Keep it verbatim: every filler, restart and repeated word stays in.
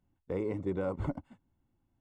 they ended up